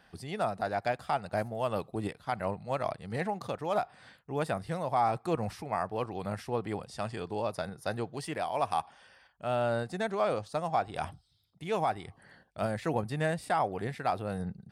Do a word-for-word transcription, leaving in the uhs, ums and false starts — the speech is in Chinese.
手机呢，大家该看的该摸的估计也看着摸着，也没什么可说的。如果想听的话，各种数码博主呢说的比我详细的多，咱咱就不细聊了哈。呃，今天主要有三个话题啊。第一个话题，呃，是我们今天下午临时打算